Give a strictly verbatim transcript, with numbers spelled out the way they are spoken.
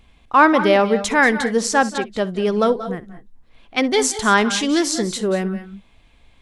Armadale returned to the subject of the elopement, and this time she listened to him.